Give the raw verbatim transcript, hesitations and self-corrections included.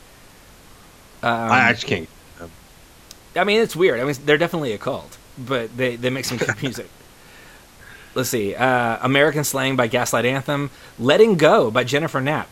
Um, I just can't. I mean, it's weird. I mean, they're definitely a cult, but they, they make some good music. Let's see. Uh, American Slang by Gaslight Anthem. Letting Go by Jennifer Knapp.